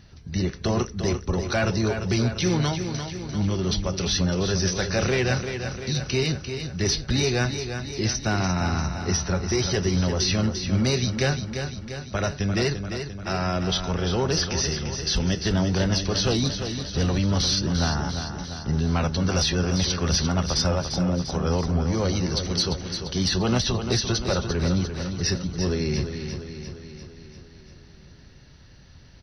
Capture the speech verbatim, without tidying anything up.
director de Procardio veintiuno, uno de los patrocinadores de esta carrera, y que despliega esta estrategia de innovación médica para atender a los corredores que se someten a un gran esfuerzo ahí. Ya lo vimos en, la, en el Maratón de la Ciudad de México la semana pasada, como un corredor murió ahí del esfuerzo que hizo. Bueno, esto, esto es para prevenir ese tipo de